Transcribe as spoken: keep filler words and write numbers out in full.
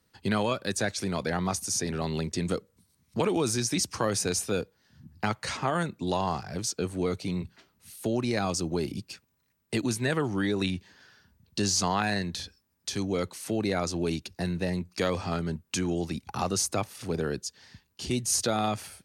You know what? It's actually not there. I must have seen it on LinkedIn. But what it was is this process that our current lives of working forty hours a week, it was never really designed to work forty hours a week and then go home and do all the other stuff, whether it's kids stuff,